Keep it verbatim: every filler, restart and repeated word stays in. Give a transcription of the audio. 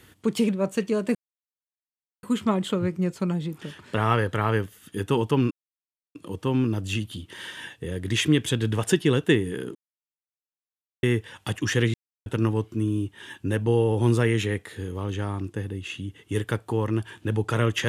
po těch dvaceti letech už má člověk něco nažito. Právě, právě. Je to o tom, o tom nadžití. Když mě před dvaceti lety, ať už režisér Petr Novotný, nebo Honza Ježek, Valžán tehdejší, Jirka Korn, nebo Karel Čer,